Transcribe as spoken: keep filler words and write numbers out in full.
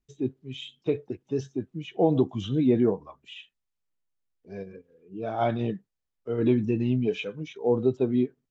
etmiş, tek tek test etmiş, on dokuzunu geri yollamış. Ee, yani öyle bir deneyim yaşamış. Orada tabii